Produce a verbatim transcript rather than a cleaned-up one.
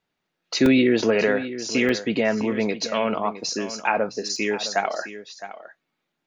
Two years later, Sears began moving its own offices out of the Sears Tower.